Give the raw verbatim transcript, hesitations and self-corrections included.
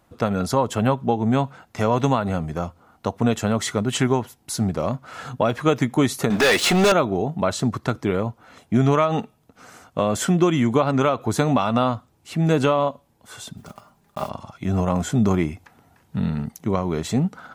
다면서 저녁 먹으며 대화도 많이 합니다. 덕분에 저녁 시간도 즐겁습니다. 와이프가 듣고 있을 텐데 힘내라고 말씀 부탁드려요. 윤호랑 어, 순돌이 육아하느라 고생 많아. 힘내자. 좋습니다. 아, 윤호랑 순돌이 음, 육아하고 계신